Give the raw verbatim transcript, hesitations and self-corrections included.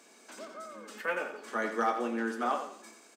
Try that. Try grappling near his mouth.